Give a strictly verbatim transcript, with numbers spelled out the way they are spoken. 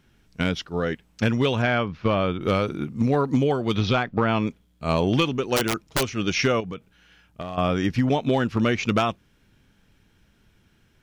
That's great. And we'll have uh, uh, more more with Zach Brown uh, a little bit later, closer to the show. But uh, if you want more information about